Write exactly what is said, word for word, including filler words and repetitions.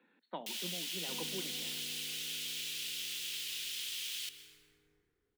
สองชั่วโมงที่แล้วก็พูดอย่างเงี้ย